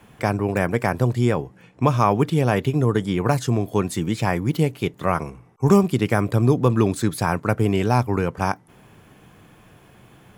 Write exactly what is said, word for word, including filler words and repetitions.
การโรงแรมและการท่องเที่ยวมหาวิทยาลัยเทคโนโลยีราชมงคลศรีวิชัยวิทยาเขตตรังร่วมกิจกรรมทำนุบำรุงสืบสานประเพณีลากเรือพระ